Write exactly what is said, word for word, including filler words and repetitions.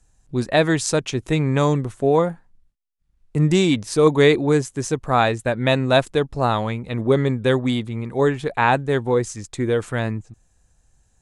Was ever such a thing known before? Indeed, so great was the surprise that men left their plowing and women their weaving in order to add their voices to their friends.